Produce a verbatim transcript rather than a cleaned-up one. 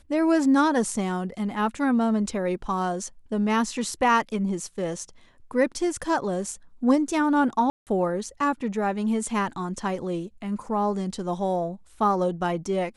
There was not a sound, and after a momentary pause, the master spat in his fist, gripped his cutlass, went down on all fours after driving his hat on tightly, and crawled into the hole, followed by Dick.